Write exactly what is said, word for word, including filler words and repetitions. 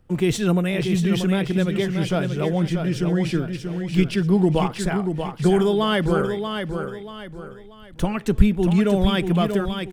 In cases, I'm going to ask you to do some academic exercises. I want you to do some research. Get your Google Box out. Go to the library. Talk to people you don't like about their